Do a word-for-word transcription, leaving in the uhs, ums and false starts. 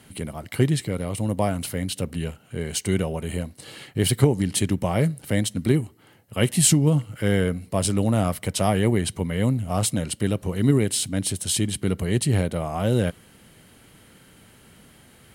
generelt kritiske, og der er også nogle af Bayerns fans, der bliver øh, stødt over det her. F C K ville til Dubai, fansene blev rigtig sure. Øh, Barcelona har haft Qatar Airways på maven, Arsenal spiller på Emirates, Manchester City spiller på Etihad og ejet af